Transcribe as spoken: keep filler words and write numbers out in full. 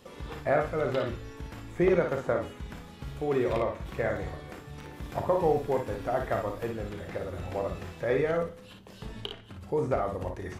Elfelezem, félreteszem, fólia alatt kelni hagyom. A kakaóport egy tálkában egyneműre keverem a maradék tejjel, hozzáadom a tésztát.